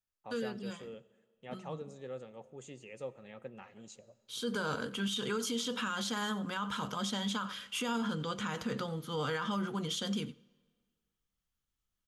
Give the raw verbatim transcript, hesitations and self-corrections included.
好对对像就是对，你要调整嗯。自己的整个呼吸节奏，可能要更难一些了。是的，就是尤其是爬山，我们要跑到山上，需要很多抬腿动作。然后，如果你身体